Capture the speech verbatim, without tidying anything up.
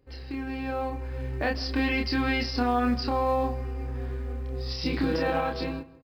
Filio et Spiritui Sancto, sicut erat in